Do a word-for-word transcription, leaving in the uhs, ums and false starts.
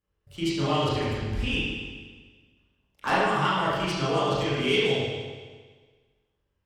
Keith Noel is going to compete. I don't know how Marquise Noel is going to be able